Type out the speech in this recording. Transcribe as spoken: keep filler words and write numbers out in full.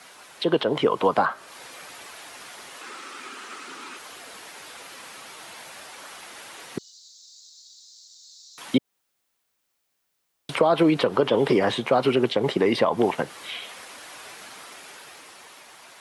这个整体有多大？抓住一整个整体，还是抓住这个整体的一小部分？